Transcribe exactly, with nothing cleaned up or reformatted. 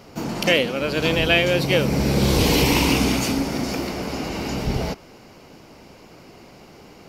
Oke, pada saat ini nilai W S Q.